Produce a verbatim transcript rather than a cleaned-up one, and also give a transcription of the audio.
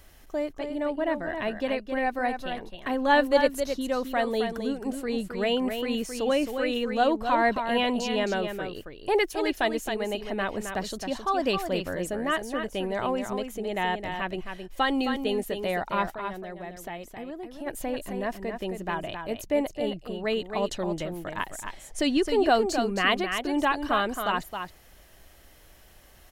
But, you know, whatever. whatever. I get I it get wherever, it wherever I, can. I can. I love I that love it's keto-friendly, gluten-free, grain-free, soy-free, low-carb, and G M O-free. And it's really fun to see when they come out with specialty holiday flavors and that sort of thing. They're always mixing it up and having fun new things that they are offering on their website. I really can't say enough good things about it. It's been a great alternative for us. So you can go to magic spoon dot com slash